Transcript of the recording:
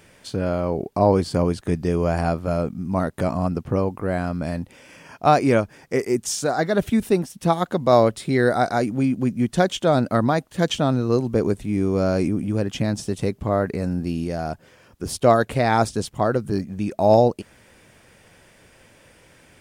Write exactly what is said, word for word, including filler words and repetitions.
So always, always good to uh, have uh, Mark uh, on the program. And, uh, you know, it, it's uh, I got a few things to talk about here. I, I we, we you touched on, or Mike touched on it a little bit with you. Uh, you, you had a chance to take part in the uh, the StarCast as part of the, the all